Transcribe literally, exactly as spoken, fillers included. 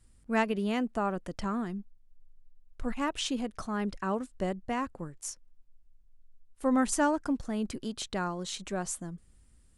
Raggedy Ann thought at the time. Perhaps she had climbed out of bed backwards. For Marcella complained to each doll as she dressed them.